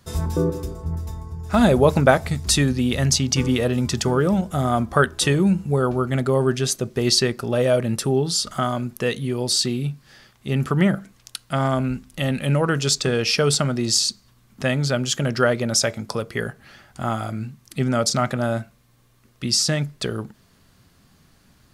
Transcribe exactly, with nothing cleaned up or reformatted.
Hi, welcome back to the N C T V editing tutorial, um, part two, where we're going to go over just the basic layout and tools um, that you'll see in Premiere. Um, and in order just to show some of these things, I'm just going to drag in a second clip here, um, even though it's not going to be synced or